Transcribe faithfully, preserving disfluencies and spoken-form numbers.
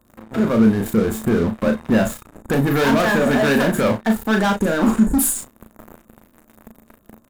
We have other news stories too, but yes. Thank you very much. That was a great I, intro. I forgot the other ones.